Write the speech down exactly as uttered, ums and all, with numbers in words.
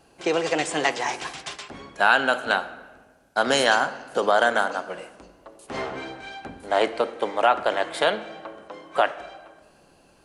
Cable का connection लग जाएगा। ध्यान रखना हमें यहाँ दोबारा ना आना पड़े, नहीं तो तुम्हारा कनेक्शन कट।